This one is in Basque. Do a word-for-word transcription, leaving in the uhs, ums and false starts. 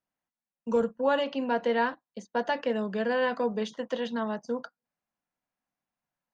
Gorpuarekin batera, ezpatak edo gerrarako beste tresna batzuk.